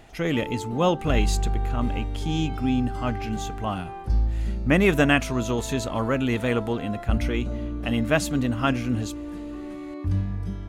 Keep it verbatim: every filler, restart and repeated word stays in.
Australia is well placed to become a key green hydrogen supplier. Many of the natural resources are readily available in the country, and investment in hydrogen has